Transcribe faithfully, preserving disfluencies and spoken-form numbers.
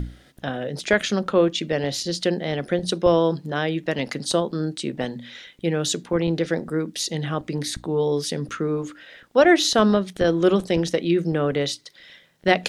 uh, instructional coach, you've been an assistant and a principal, now you've been a consultant, you've been, you know, supporting different groups and helping schools improve. What are some of the little things that you've noticed that